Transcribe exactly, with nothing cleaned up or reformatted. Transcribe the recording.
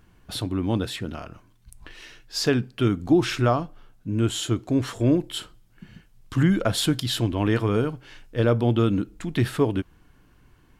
Rassemblement national. Cette gauche-là ne se confronte plus à ceux qui sont dans l'erreur, elle abandonne tout effort de